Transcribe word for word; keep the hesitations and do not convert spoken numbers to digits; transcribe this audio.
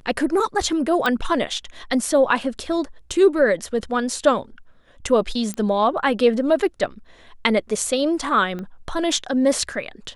I could not let him go unpunished, and so I have killed two birds with one stone. To appease the mob, I gave them a victim, and at the same time punished a miscreant.